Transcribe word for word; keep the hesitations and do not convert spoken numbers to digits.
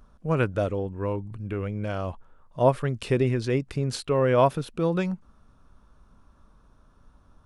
What had that old rogue been doing now? Offering Kitty his eighteen-story office building?